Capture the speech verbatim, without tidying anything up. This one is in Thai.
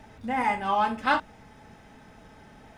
แน่นอนครับ